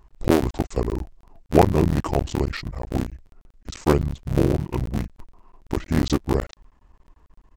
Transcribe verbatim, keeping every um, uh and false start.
Poor little fellow, one only consolation have we, his friends mourn and weep, but he is at rest.